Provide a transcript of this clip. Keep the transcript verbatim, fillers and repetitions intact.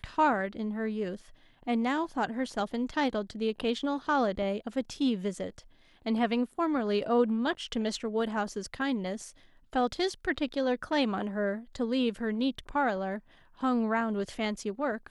hard in her youth, and now thought herself entitled to the occasional holiday of a tea visit, and having formerly owed much to Mister Woodhouse's kindness, felt his particular claim on her to leave her neat parlour, hung round with fancy work,